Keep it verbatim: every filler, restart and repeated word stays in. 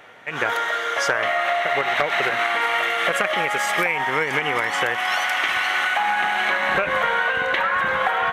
Ender, so that wouldn't help with it. That's acting as a screened room anyway, so. But